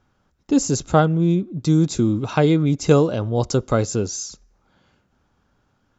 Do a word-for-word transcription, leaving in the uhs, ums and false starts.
This is primarily due to higher retail and water prices